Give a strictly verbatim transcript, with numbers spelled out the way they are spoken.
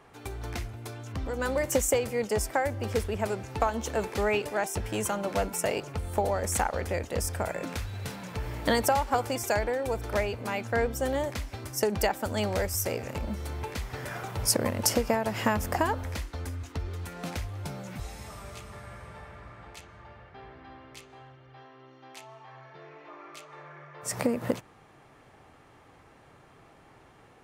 Remember to save your discard because we have a bunch of great recipes on the website for sourdough discard. And it's all healthy starter with great microbes in it, so definitely worth saving. So we're going to take out a half cup. Scrape it.